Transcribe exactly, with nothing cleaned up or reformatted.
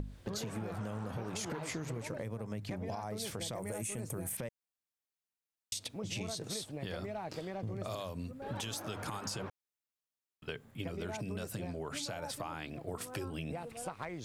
But see, you have known the Holy Scriptures, which are able to make you wise for salvation through faith. Jesus. Yeah. Um, just the concept that, you know, there's nothing more satisfying or filling